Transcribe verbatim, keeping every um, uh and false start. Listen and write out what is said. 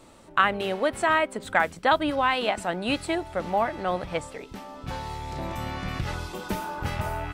I'm Nia Woodside. Subscribe to W Y E S on YouTube for more NOLA history.